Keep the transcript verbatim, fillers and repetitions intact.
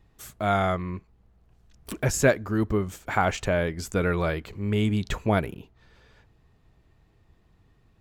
um, a set group of hashtags that are like maybe twenty.